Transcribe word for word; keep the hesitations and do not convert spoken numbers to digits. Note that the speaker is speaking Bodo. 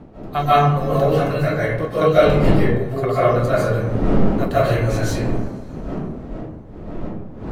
आं न'आव थांनो थाखाय तत्कालनि टिकेट बुक खालामनो नाजादों, नाथाय मोनासै।